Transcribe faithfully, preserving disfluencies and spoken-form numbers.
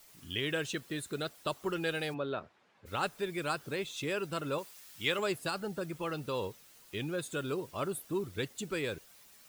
Leadership తీసుకున్న తప్పుడు నిర్ణయం వల్ల రాత్రికి రాత్రే షేరు ధరలో ఇరవై శాతం తగ్గిపోవడంతో ఇన్వెస్టర్లు అరుస్తూ రెచ్చిపోయారు.